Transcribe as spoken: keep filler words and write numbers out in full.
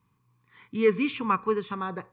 E existe uma coisa chamada